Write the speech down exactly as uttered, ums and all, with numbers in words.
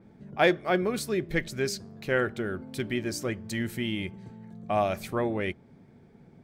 I, I mostly picked this character to be this, like, doofy, uh, throwaway